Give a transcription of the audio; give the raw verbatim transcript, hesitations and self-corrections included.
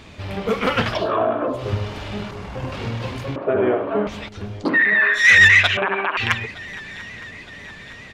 Serio.